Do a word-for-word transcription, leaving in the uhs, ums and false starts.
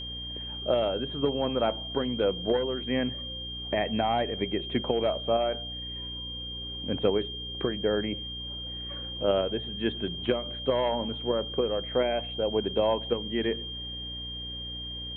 Uh, this is the one that I bring the broilers in at night if it gets too cold outside, and so it's pretty dirty. Uh, this is just a junk stall, and this is where I put our trash, that way the dogs don't get it.